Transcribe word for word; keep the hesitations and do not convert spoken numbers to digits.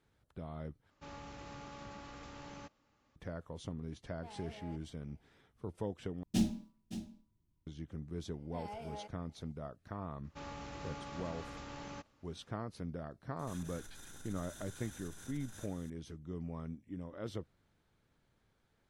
dive, tackle some of these tax issues. And for folks that want, you can visit wealth wisconsin dot com. That's wealth wisconsin dot com. But, you know, I, I think your fee point is a good one. You know, as a